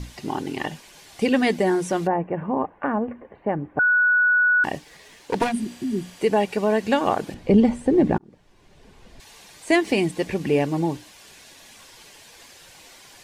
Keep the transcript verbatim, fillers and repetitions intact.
utmaningar. Till och med den som verkar ha allt kämpar. Och den som inte verkar vara glad är ledsen ibland. Sen finns det problem och mot